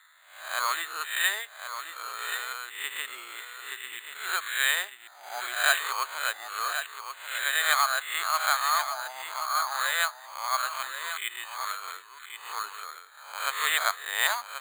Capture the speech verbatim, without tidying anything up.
Alors les objets, alors les objets, c'était des, c'était des petits objets en métal qui ressemblent à des os. Il fallait les ramasser un par un, en, en, en l'air, en ramassant les os qui étaient sur le, sur le sol. On s'assoyait par terre.